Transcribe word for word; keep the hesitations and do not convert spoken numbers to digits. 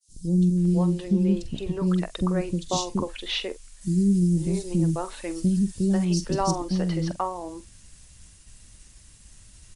Wonderingly, he looked at the great bulk of the ship, looming above him. Then he glanced at his arm.